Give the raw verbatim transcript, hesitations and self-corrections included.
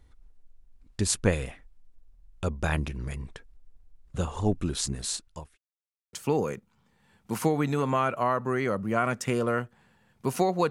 despair, abandonment, the hopelessness of Floyd. Before we knew Ahmaud Arbery or Breonna Taylor, before what